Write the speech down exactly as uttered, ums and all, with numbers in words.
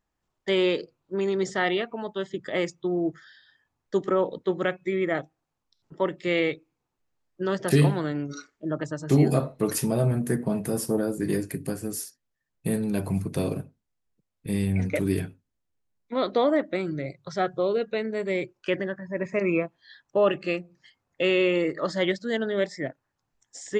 te minimizaría como tu, efic- es tu, tu, pro- tu proactividad, porque no estás Sí, cómodo en, en lo que estás ¿tú haciendo. aproximadamente cuántas horas dirías que pasas en la computadora Es en tu que, día? bueno, todo depende, o sea, todo depende de qué tenga que hacer ese día, porque, eh, o sea, yo estudié en la universidad.